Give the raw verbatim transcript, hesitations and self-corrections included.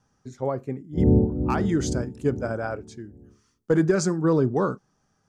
so I can eat more. I used to give that attitude, but it doesn't really work.